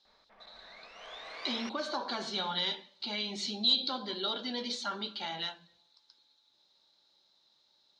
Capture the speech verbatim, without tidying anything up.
È in questa occasione che è insignito dell'Ordine di San Michele.